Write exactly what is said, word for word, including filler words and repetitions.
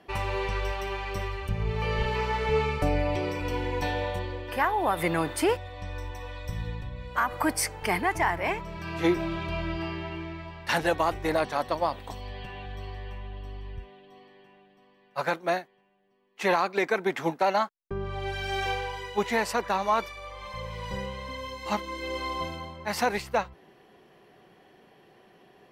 क्या हुआ विनोद जी, आप कुछ कहना चाह रहे हैं? जी, धन्यवाद देना चाहता हूं आपको। अगर मैं चिराग लेकर भी ढूंढता ना, मुझे ऐसा दामाद और ऐसा रिश्ता